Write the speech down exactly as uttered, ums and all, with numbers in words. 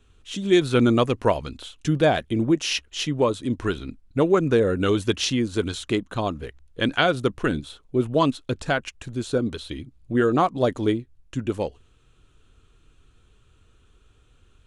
She lives in another province to that in which she was imprisoned. No one there knows that she is an escaped convict, and as the prince was once attached to this embassy, we are not likely to divulge.